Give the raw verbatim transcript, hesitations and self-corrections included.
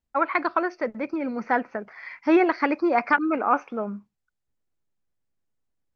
اول حاجه خالص شدتني المسلسل، هي اللي خلتني اكمل اصلا.